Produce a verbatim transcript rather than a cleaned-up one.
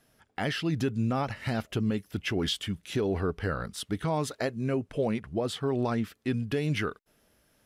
Ashley did not have to make the choice to kill her parents because at no point was her life in danger.